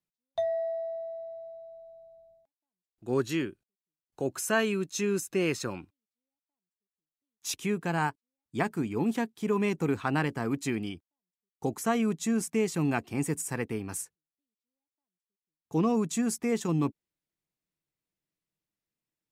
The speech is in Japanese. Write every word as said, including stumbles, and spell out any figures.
ごじゅう、国際宇宙ステーション。地球から約 よんひゃくキロメートル 離れた宇宙に国際宇宙ステーションが建設されています。この宇宙ステーションの